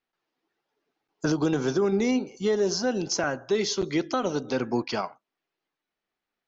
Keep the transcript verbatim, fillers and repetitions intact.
Deg unebdu-nni, yal azal nettɛedday s ugiṭar d dderbuka.